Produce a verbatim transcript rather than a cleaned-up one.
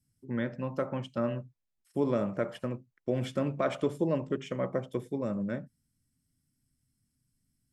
documento não está constando fulano, está constando, constando pastor fulano, para eu te chamar pastor fulano, né?